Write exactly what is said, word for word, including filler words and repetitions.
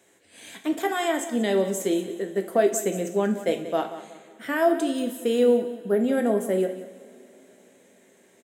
And can I ask, you know, obviously the quotes thing is one thing, but how do you feel when you're an author, you're